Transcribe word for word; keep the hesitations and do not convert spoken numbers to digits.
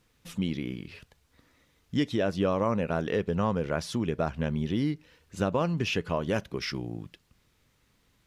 میریخت. یکی از یاران قلعه به نام رسول بهنمیری زبان به شکایت گشود.